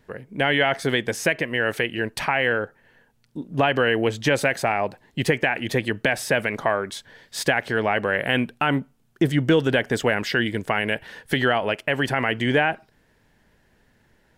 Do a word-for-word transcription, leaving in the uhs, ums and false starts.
Right. Now you activate the second Mirror of Fate, your entire library was just exiled. You take that, you take your best seven cards, stack your library. And I'm if you build the deck this way, I'm sure you can find it, figure out like every time I do that,